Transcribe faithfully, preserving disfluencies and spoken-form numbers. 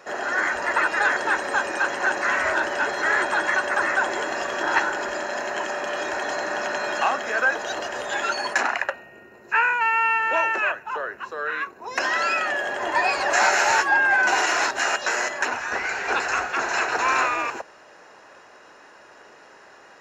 I'll get it. Whoa, sorry, sorry, sorry.